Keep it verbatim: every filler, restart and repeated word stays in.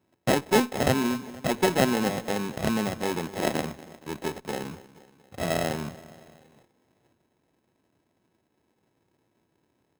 I think I'm, I think I'm in a, I'm, I'm in a holding pattern with this thing. Um,